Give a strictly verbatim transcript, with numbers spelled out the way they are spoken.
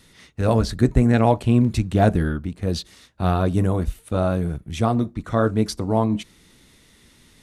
Oh, it's a good thing that all came together because, uh, you know, if uh, Jean-Luc Picard makes the wrong